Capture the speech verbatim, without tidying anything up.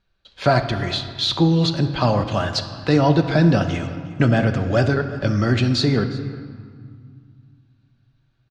Factories, schools, and power plants, they all depend on you, no matter the weather, emergency, or